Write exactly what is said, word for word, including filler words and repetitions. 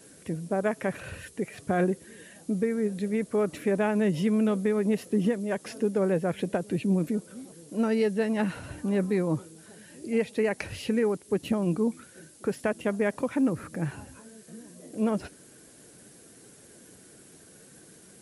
W tych barakach, w tych spali były drzwi pootwierane, zimno było, nie z tej ziemi jak w stodole, zawsze tatuś mówił. No jedzenia nie było. I jeszcze jak szli od pociągu, stacja była kochanówka. No